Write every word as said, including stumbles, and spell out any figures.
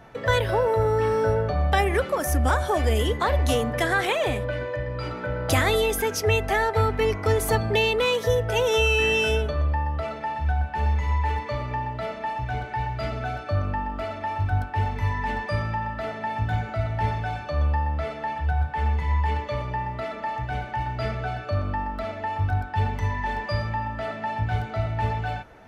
पर हूँ, पर रुको, सुबह हो गई और गेंद कहाँ है? क्या ये सच में था? वो बिल्कुल सपने नहीं थे।